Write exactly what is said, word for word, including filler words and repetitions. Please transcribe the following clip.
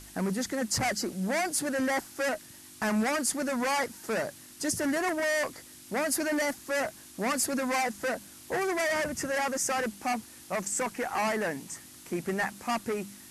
And we're just going to touch it once with the left foot and once with the right foot. Just a little walk, once with the left foot, once with the right foot, all the way over to the other side of, of Socket Island. Keeping that puppy